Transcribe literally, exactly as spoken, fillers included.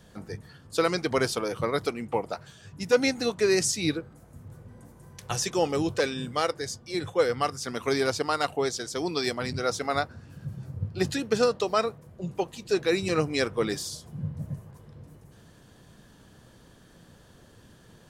Solamente por eso lo dejo, el resto no importa. Y también tengo que decir, así como me gusta el martes y el jueves, martes el mejor día de la semana, jueves el segundo día más lindo de la semana, le estoy empezando a tomar un poquito de cariño los miércoles.